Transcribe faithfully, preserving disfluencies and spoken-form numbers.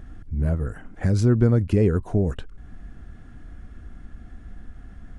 Never has there been a gayer court.